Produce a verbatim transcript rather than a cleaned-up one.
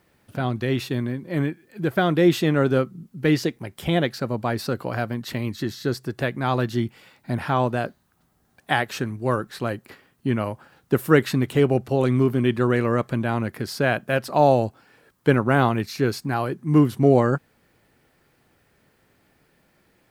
foundation, and, and it, the foundation or the basic mechanics of a bicycle haven't changed. It's just the technology and how that action works. Like, you know, the friction, the cable pulling, moving the derailleur up and down a cassette. That's all been around. It's just now it moves more.